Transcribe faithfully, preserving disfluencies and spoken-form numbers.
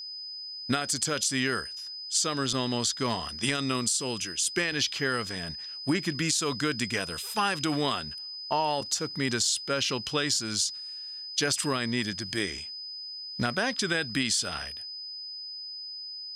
Not to touch the earth. Summer's almost gone. The Unknown Soldier, Spanish Caravan, We Could Be So Good Together, Five to One, all took me to special places just where I needed to be. Now back to that B-side.